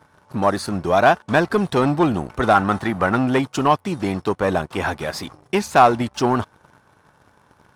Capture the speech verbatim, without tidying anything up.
Morrison ਦੁਆਰਾ Malcolm ਟਰਨਬੁਲ ਨੂੰ ਪ੍ਰਧਾਨ ਮੰਤਰੀ ਬਣਨ ਲਈ ਚੁਣੌਤੀ ਦੇਣ ਤੋਂ ਪਹਿਲਾਂ ਕਿਹਾ ਗਿਆ ਸੀ। ਇਸ ਸਾਲ ਦੀ ਚੋਣ